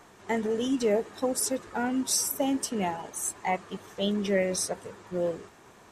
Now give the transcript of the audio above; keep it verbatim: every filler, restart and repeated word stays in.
And the leader posted armed sentinels at the fringes of the grove.